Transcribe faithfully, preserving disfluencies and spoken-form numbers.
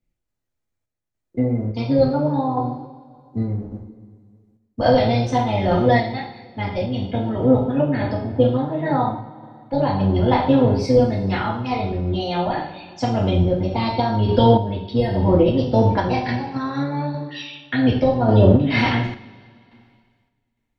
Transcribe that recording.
Ừ. dễ thương đúng không? Ừ. Bởi vậy nên sau này lớn lên á, mà thấy miền Trung lũ lụt á, lúc nào tôi cũng khuyên nó hết đó không? Tức là mình nhớ lại cái hồi xưa mình nhỏ, gia đình mình nghèo á, xong rồi mình được người ta cho mì tôm này kia, và hồi đấy mì tôm cảm giác ăn nó ngon, ăn mì tôm mà giống như là ăn